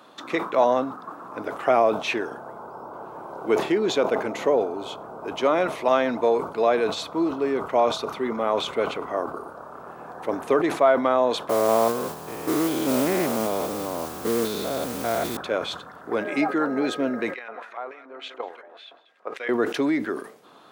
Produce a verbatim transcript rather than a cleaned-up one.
Kicked on, and the crowd cheered. With Hughes at the controls, the giant flying boat glided smoothly across the three-mile stretch of harbor. From thirty-five miles per hour, test when eager newsmen began filing their stories, but they were too eager.